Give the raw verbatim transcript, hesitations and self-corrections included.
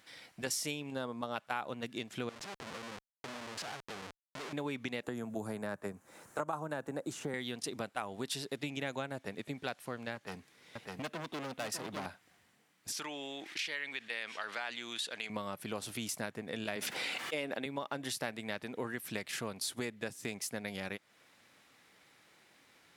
the same na mga tao nag-influence sa atin. In a way, binetter yung buhay natin. Trabaho natin na i-share yun sa ibang tao, which is, ito yung ginagawa natin, ito yung platform natin, na tumutulong tayo sa iba. Through sharing with them our values, ano yung mga philosophies natin in life, and ano yung mga understanding natin or reflections with the things na nangyari.